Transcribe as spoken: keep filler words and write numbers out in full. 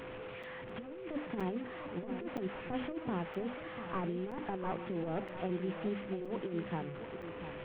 During this time, workers on special passes are not allowed to work and receive no income.